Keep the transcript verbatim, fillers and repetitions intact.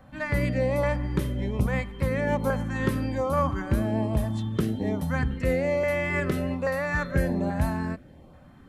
Lady, you make everything go right every day and every night.